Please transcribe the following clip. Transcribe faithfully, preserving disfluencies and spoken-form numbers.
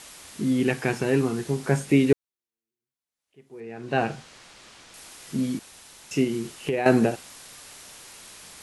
Y la casa del man es un castillo que puede andar. Y sí, que anda.